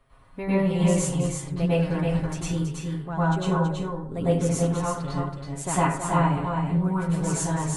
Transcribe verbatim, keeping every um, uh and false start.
Mary hastens to make her make her tea, while Joel, late the same salt, sat quiet and mournfully silent.